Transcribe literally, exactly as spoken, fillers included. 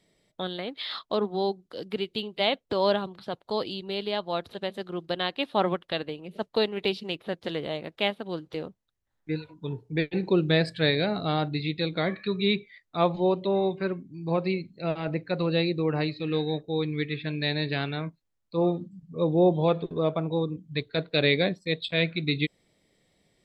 Online, और वो greeting type तो, और हम सबको ईमेल या व्हाट्सएप ऐसे ग्रुप बना के फॉरवर्ड कर देंगे, सबको इनविटेशन एक साथ चले जाएगा, कैसा बोलते हो? बिल्कुल बिल्कुल बेस्ट रहेगा डिजिटल कार्ड, क्योंकि अब वो तो फिर बहुत ही आ, दिक्कत हो जाएगी, दो ढाई सौ लोगों को इनविटेशन देने जाना, तो वो बहुत अपन को दिक्कत करेगा। इससे अच्छा है कि डिजिटल